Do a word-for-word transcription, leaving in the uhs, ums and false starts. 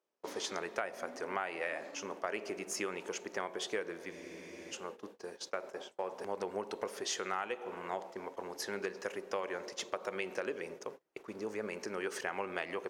professionalità, infatti ormai è, sono parecchie edizioni che ospitiamo a Peschiera del V V V, sono tutte state svolte in modo molto professionale, con un'ottima promozione del territorio anticipatamente all'evento, e quindi ovviamente noi offriamo il meglio che